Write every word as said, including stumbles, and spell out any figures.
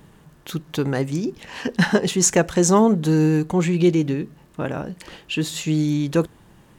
toute ma vie, jusqu'à présent, de conjuguer les deux. Voilà. Je suis docteur